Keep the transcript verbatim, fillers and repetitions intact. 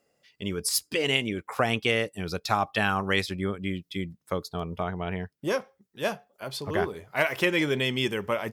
and you would spin it and you would crank it. And it was a top down racer. Do you, do you, do you folks know what I'm talking about here? Yeah. Yeah, absolutely. Okay. I, I can't think of the name either, but I